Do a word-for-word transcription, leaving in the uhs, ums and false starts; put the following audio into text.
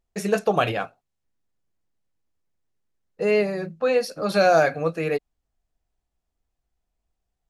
Sí las tomaría. Eh, pues, o sea, ¿cómo te diré?